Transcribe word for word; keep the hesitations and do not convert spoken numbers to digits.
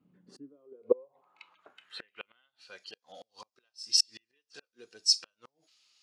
c'est vers le bas, tout simplement. Fait qu'on remplace ici les vitres, le petit panneau,